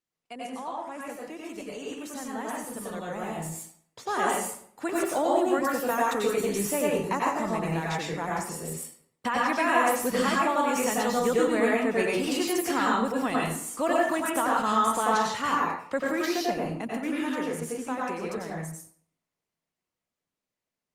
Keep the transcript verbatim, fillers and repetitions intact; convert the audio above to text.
And it's all priced at fifty to eighty percent less than similar brands. Plus, Quince only works with factories that use safe, ethical manufacturing practices. Pack your bags with high-quality essentials you'll be wearing for vacations to come with Quince. Go to quince dot com slash pack for free shipping and three hundred sixty-five day returns.